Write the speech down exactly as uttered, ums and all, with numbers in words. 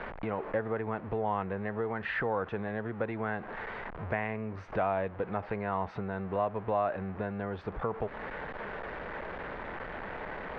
you know, everybody went blonde, and everybody went short, and then everybody went bangs dyed, but nothing else, and then blah, blah, blah, and then there was the purple.